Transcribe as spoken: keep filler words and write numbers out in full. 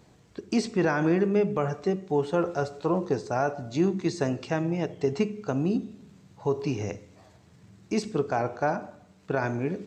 तो इस पिरामिड में बढ़ते पोषण स्तरों के साथ जीव की संख्या में अत्यधिक कमी होती है। इस प्रकार का पिरामिड